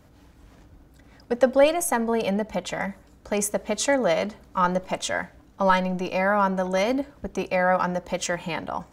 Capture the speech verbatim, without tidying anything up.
With the blade assembly in the pitcher, place the pitcher lid on the pitcher, aligning the arrow on the lid with the arrow on the pitcher handle.